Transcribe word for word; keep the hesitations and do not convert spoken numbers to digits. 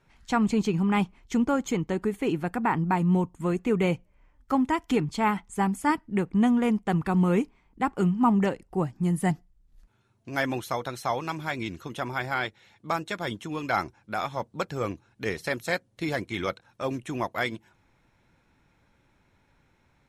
Trong chương trình hôm nay, chúng tôi chuyển tới quý vị và các bạn bài một với tiêu đề Công tác kiểm tra, giám sát được nâng lên tầm cao mới, đáp ứng mong đợi của nhân dân. Ngày sáu tháng sáu năm hai nghìn không trăm hai mươi hai, Ban Chấp hành Trung ương Đảng đã họp bất thường để xem xét thi hành kỷ luật ông Trung Ngọc Anh,